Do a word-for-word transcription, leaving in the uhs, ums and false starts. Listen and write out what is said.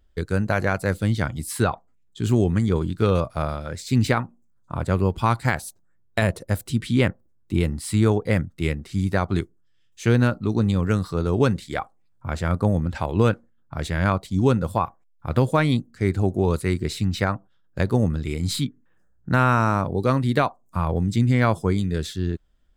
也跟大家再分享一次啊，就是我们有一个呃信箱啊，叫做 podcast at f t p m 点 com 点 t w， 所以呢，如果你有任何的问题啊啊想要跟我们讨论啊，想要提问的话啊，都欢迎可以透过这个信箱来跟我们联系。那我刚刚提到啊，我们今天要回应的是